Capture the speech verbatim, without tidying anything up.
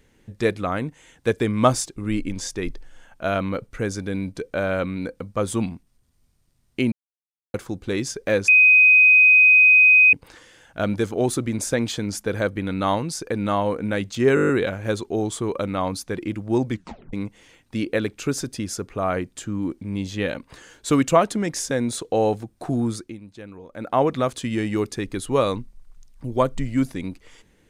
deadline that they must reinstate um, President um, Bazoum in a rightful place as. Um, there have also been sanctions that have been announced, and now Nigeria has also announced that it will be cutting the electricity supply to Niger. So we try to make sense of coups in general, and I would love to hear your take as well. What do you think